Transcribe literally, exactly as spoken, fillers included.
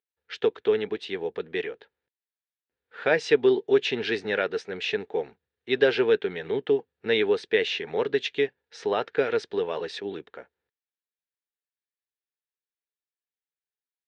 что кто-нибудь его подберет. Хася был очень жизнерадостным щенком, и даже в эту минуту на его спящей мордочке сладко расплывалась улыбка.